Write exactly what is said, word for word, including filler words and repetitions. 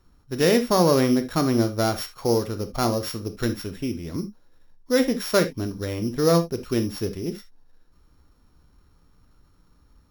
The day following the coming of vast corps to the palace of the Prince of Helium, great excitement reigned throughout the twin cities.